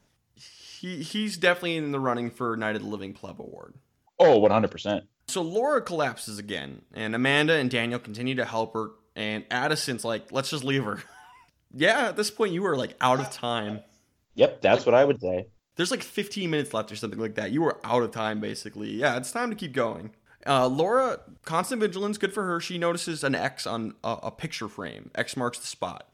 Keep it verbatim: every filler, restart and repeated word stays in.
he he's definitely in the running for Night of the Living Club award. Oh, one hundred percent. So Laura collapses again, and Amanda and Daniel continue to help her, and Addison's like, let's just leave her. Yeah, at this point, you were like out of time. Yep, that's like, what I would say. There's like fifteen minutes left or something like that. You were out of time, basically. Yeah, it's time to keep going. Uh, Laura, constant vigilance, good for her. She notices an X on a, a picture frame. X marks the spot.